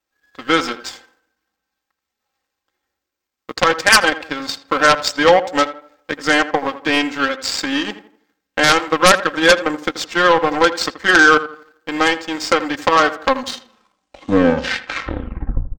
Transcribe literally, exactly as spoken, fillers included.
to visit. The Titanic is perhaps the ultimate example of danger at sea, and the wreck of the Edmund Fitzgerald on Lake Superior in nineteen seventy-five comes first.